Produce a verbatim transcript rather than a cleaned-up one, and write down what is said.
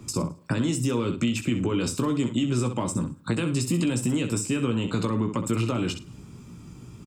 Они сделают пи эйч пи более строгим и безопасным. Хотя в действительности нет исследований, которые бы подтверждали, что